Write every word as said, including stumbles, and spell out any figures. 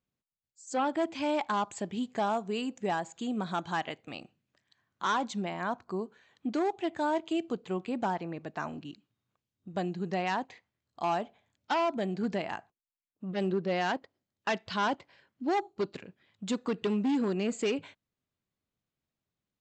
स्वागत है आप सभी का वेद व्यास की महाभारत में। आज मैं आपको दो प्रकार के पुत्रों के बारे में बताऊंगी, बंधुदयात और अबंधुदयात। बंधुदयात अर्थात वो पुत्र जो कुटुंबी होने से